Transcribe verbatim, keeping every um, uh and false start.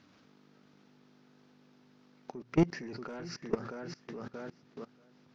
купить лекарства лекарства лекарства